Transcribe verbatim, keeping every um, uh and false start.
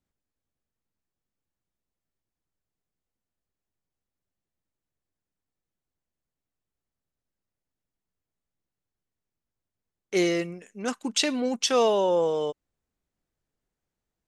Eh, no escuché mucho